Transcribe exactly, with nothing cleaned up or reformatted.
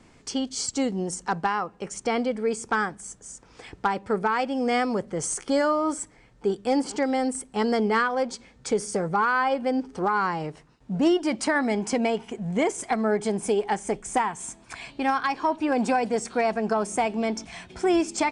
teach students about extended responses by providing them with the skills, the instruments, and the knowledge to survive and thrive. Be determined to make this emergency a success. You know, I hope you enjoyed this Grab and Go segment. Please check